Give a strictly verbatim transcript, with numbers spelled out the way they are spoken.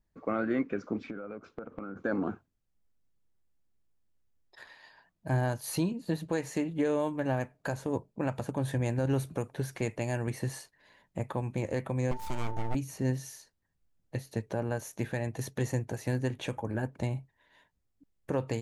con alguien que es considerado experto en el tema. Ah, sí, sí se puede decir. Yo me la, caso, me la paso consumiendo los productos que tengan Reese's. He, comi- he comido el cereal de Reese's, este, todas las diferentes presentaciones del chocolate, proteína.